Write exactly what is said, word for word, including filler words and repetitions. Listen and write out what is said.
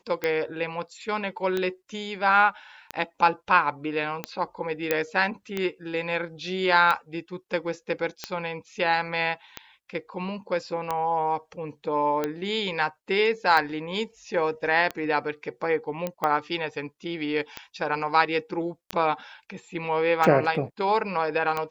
fatto che l'emozione collettiva è palpabile, non so come dire, senti l'energia di tutte queste persone insieme che comunque sono appunto lì in attesa all'inizio, trepida perché poi comunque alla fine sentivi c'erano varie troupe che si muovevano là Certo. intorno ed erano